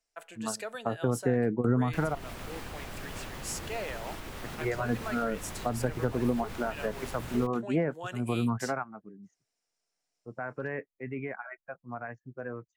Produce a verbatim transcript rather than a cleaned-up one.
After discovering the L S A C grades on a four point three three scale, I plotted my grades to যতগুলো মশলা আছে সবগুলো দিয়ে প্রথমে গরুর মাংসটা রান্না করে নিছি। তো তারপরে এদিকে আরেকটা তোমার রাইস কুকারে হচ্ছে